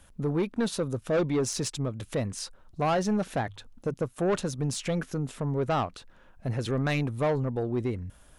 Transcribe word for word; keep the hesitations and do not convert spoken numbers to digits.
The weakness of the phobia's system of defense lies in the fact that the fort has been strengthened from without and has remained vulnerable within.